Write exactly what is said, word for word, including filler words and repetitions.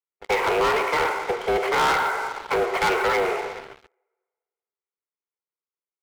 the harmonica, the guitar, and the tambourine.